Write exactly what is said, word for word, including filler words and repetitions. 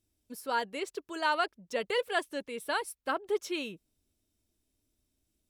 स्वादिष्ट पुलावक जटिल प्रस्तुतिसँ स्तब्ध छी।